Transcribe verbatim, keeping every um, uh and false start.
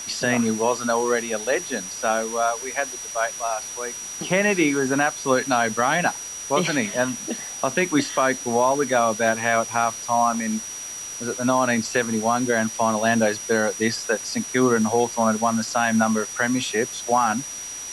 seen who wasn't already a legend. So uh, we had the debate last week. Kennedy was an absolute no-brainer, wasn't he? And I think we spoke a while ago about how at half-time in, was it the nineteen seventy-one grand final, Lando's better at this, that St Kilda and Hawthorn had won the same number of premierships, one,